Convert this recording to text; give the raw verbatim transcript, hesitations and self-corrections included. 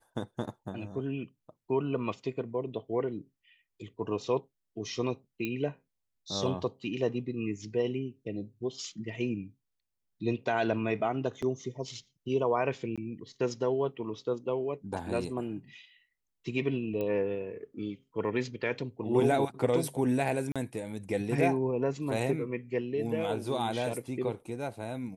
انا كل كل لما افتكر برضه حوار ال- الكراسات والشنط التقيله. الشنطه اه. التقيله دي بالنسبه لي كانت بص جحيم. اللي انت لما يبقى عندك يوم فيه حصص كتيره وعارف الاستاذ دوت والاستاذ دوت ده حقيقة. لازما تجيب ال- الكراريس بتاعتهم ولا، كلهم والكراريس والكتب. كلها لازم تبقى متجلدة. ايوه لازما تبقى فاهم. متجلده ومعلزوق ومش عليها عارف ايه ستيكر بقى. كده، فاهم.